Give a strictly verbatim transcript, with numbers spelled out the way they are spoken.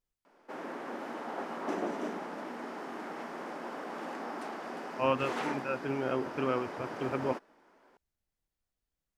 اه ده الفيلم ده فيلم أوي حلو أوي بصراحة، كنت بحبه.